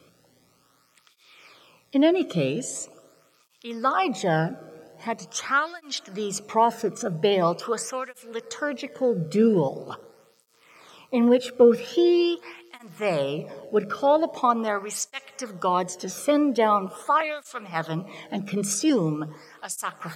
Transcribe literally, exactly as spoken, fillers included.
In any case, Elijah had challenged these prophets of Baal to a sort of liturgical duel in which both he and they would call upon their respective gods to send down fire from heaven and consume a sacrifice.